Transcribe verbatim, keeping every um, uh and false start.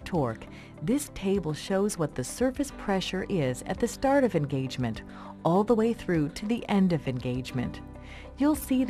Torque. This table shows what the surface pressure is at the start of engagement, all the way through to the end of engagement. You'll see